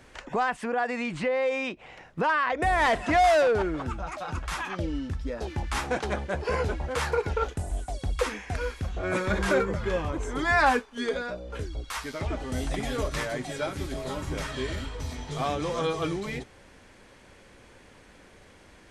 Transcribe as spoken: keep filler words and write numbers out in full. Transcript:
Qua su Radio D J. Vai, metti! Minchia. Metti! Che tra l'altro nel video è aizzato di fronte a te, a lui.